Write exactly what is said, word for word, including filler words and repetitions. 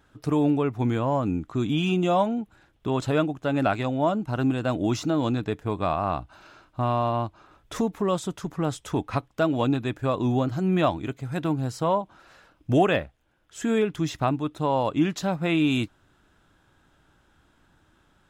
들어온 걸 보면 그 이인영 또 자유한국당의 나경원, 바른미래당 오신환 원내대표가 아, 투 플러스 투 플러스 투 각 당 원내대표와 의원 한 명 이렇게 회동해서 모레 수요일 두 시 반부터 일 차 회의